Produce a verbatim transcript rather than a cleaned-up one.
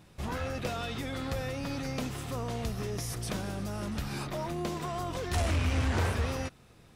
What are you waiting for this time? I'm overplaying.